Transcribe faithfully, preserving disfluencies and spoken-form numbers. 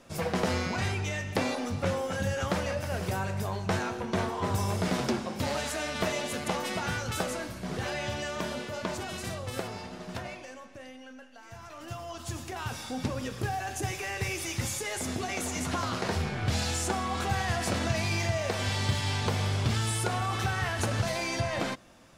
Well, you better take it easy, cause this place is hot. So glad you made it. So glad you made it.